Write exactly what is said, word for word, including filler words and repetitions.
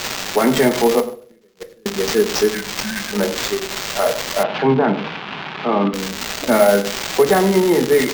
完全符合，也是值得他们去呃呃称赞的。嗯呃，国家秘密这